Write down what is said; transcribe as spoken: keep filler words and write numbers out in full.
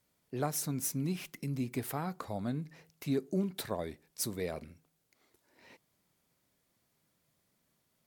Lass uns nicht in die Gefahr kommen, dir untreu zu werden.